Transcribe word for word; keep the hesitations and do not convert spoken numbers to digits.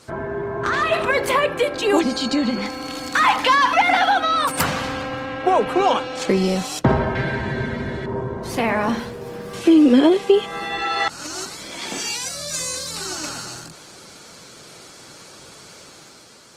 I protected you! What did you do to them? I got rid of them all! Whoa, come on! For you. Sarah. Are you mad at me?